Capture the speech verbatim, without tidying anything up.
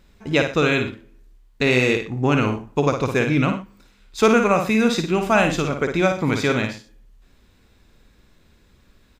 y actor él, eh, bueno, poco actuación aquí, ¿no? Son reconocidos y triunfan en sus respectivas profesiones.